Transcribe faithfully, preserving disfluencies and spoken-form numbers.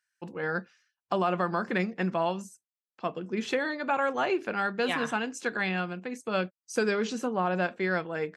where a lot of our marketing involves publicly sharing about our life and our business yeah. on Instagram and Facebook. So there was just a lot of that fear of like,